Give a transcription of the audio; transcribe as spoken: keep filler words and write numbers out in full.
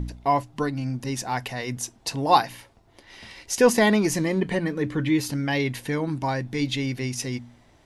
of bringing these arcades to life. Still Standing is an independently produced and made film by B G V C